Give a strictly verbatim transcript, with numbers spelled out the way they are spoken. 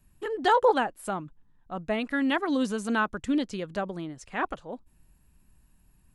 and double that sum. A banker never loses an opportunity of doubling his capital.